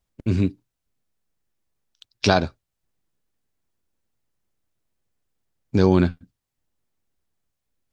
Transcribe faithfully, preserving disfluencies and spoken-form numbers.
Ujú. Claro, de una.